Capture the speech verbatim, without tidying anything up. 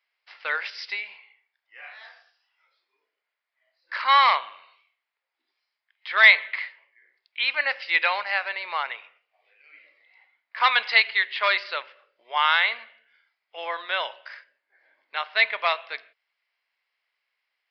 Thirsty? Yes. Come, drink, even if you don't have any money. Come and take your choice of wine or milk. Now think about the